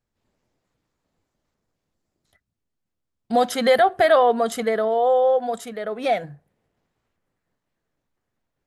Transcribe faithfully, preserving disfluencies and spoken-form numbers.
Mochilero, pero mochilero, mochilero bien.